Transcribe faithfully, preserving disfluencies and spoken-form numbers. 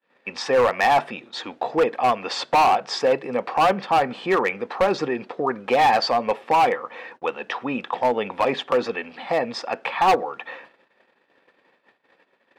Sarah Matthews, who quit on the spot, said in a primetime hearing the president poured gas on the fire, with a tweet calling Vice President Pence a coward.